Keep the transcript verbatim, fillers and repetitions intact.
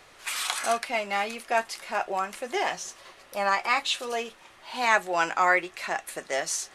Okay, now you've got to cut one for this. And I actually have one already cut for this.